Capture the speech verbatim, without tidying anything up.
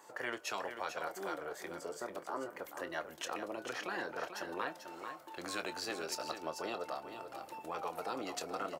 ከሌሎች አውሮፓ ሀገራት ጋር ሲነጻጸር በጣም ከፍተኛ ብልጫ ነው በነገሮች ላይ ሀገራችን ላይ ከጊዜ ወደ ጊዜ በጽናት ማቆያ በጣም ዋጋው በጣም እየጨመረ ነው